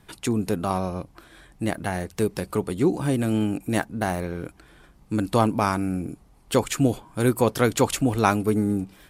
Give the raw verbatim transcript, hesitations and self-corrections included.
จูนตัวดอลเนี่ยได้เติบแต่กรุบอายุให้นังเนี่ยได้มันตอนบานจกชั่วโมงหรือก็ตรจกชั่วโมงหลังวิญ